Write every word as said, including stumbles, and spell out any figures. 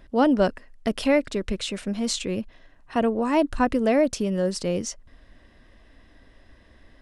One book, A Character Picture from History, had a wide popularity in those days.